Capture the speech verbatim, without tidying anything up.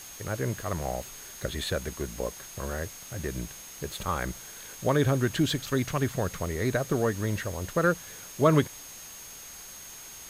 And I didn't cut him off because he said the good book, all right? I didn't. It's time. one eight hundred two six three two four two eight at The Roy Green Show on Twitter. When we